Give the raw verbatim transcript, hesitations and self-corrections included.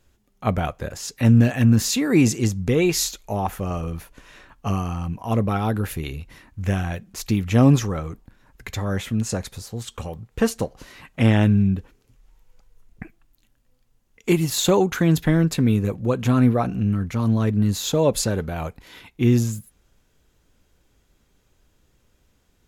about this. And the and the series is based off of um, autobiography that Steve Jones wrote, the guitarist from the Sex Pistols, called Pistol. And it is so transparent to me that what Johnny Rotten or John Lydon is so upset about is